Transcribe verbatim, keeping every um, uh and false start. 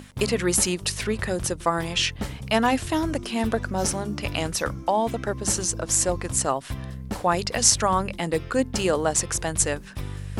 It had received three coats of varnish, and I found the cambric muslin to answer all the purposes of silk itself, quite as strong and a good deal less expensive.